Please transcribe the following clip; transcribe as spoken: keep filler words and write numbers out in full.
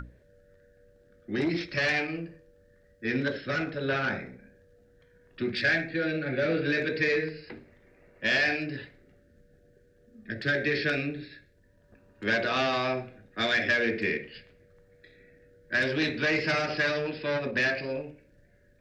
We stand in the front line to champion those liberties and traditions that are our heritage. As we brace ourselves for the battle